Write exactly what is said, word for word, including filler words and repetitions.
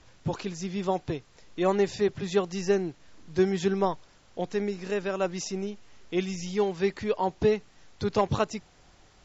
pour qu'ils y vivent en paix. Et en effet, plusieurs dizaines de musulmans ont émigré vers l'Abyssinie et ils y ont vécu en paix tout en pratiquant